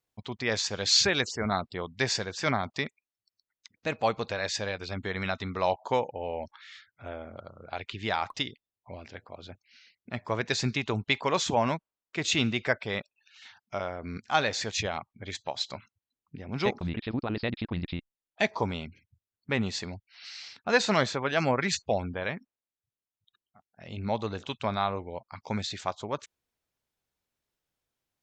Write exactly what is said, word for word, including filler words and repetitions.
potuti essere selezionati o deselezionati per poi poter essere ad esempio eliminati in blocco o eh, archiviati o altre cose. Ecco, avete sentito un piccolo suono che ci indica che ehm, Alessio ci ha risposto. Andiamo giù. Eccomi, ricevuto alle sedici e quindici. Eccomi, benissimo. Adesso noi, se vogliamo rispondere in modo del tutto analogo a come si fa su WhatsApp,